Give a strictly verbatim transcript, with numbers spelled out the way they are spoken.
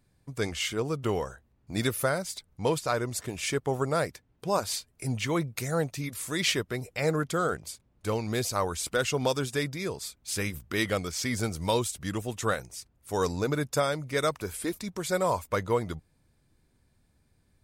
Something she'll adore. Need it fast? Most items can ship overnight. Plus, enjoy guaranteed free shipping and returns. Don't miss our special Mother's Day deals. Save big on the season's most beautiful trends. For a limited time, get up to fifty percent off by going to